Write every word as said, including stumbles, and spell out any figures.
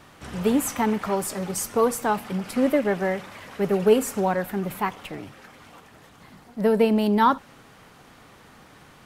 These chemicals are disposed of into the river with the wastewater from the factory. Though they may not